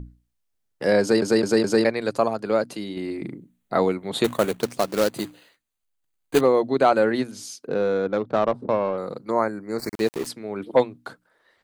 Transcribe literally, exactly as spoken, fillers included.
آه، زي زي زي زي الأغاني اللي طالعة دلوقتي، أو الموسيقى اللي بتطلع دلوقتي تبقى موجودة على الريلز. آه، لو تعرفها، نوع الميوزك ديت اسمه الفونك.